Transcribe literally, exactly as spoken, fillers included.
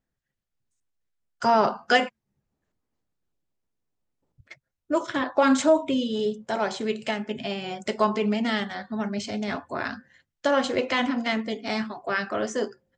ก็ก็ลูกค้ากวางโชคดีตลอดชีวิตการเป็นแอร์แต่กวางเป็นไม่นานนะเพราะมันไม่ใช่แนวกวางตลอดชีวิตการทำงานเป็นแอร์ของกวางก็รู้สึก